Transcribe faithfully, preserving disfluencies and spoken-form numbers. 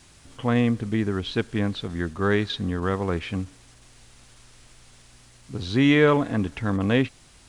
claim to be the recipients of your grace and your revelation, the zeal and determination